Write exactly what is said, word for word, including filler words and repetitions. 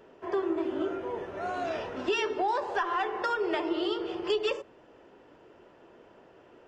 तो नहीं, ये वो शहर तो नहीं कि जिस